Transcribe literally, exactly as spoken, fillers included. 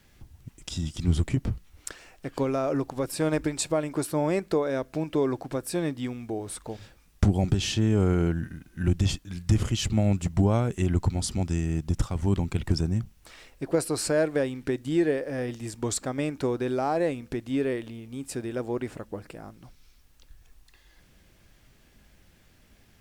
qui, qui nous occupe? Ecco, la, l'occupazione principale in questo momento è appunto l'occupazione di un bosco. Pour empêcher euh, le, dé- le défrichement du bois et le commencement des, des travaux dans quelques années. E questo serve a impedire eh, il disboscamento dell'area e impedire l'inizio dei lavori fra qualche anno.